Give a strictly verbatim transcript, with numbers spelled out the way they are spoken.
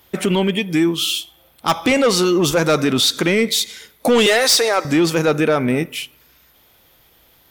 o nome de Deus. Apenas os verdadeiros crentes conhecem a Deus verdadeiramente.